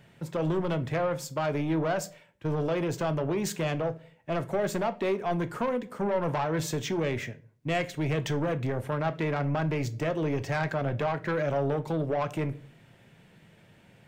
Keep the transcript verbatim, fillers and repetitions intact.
Aluminum tariffs by the U S to the latest on the W E scandal, and of course an update on the current coronavirus situation. Next, we head to Red Deer for an update on Monday's deadly attack on a doctor at a local walk-in